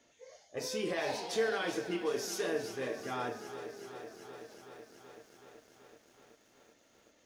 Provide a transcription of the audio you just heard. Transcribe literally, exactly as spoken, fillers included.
As he has tyrannized the people, it says that God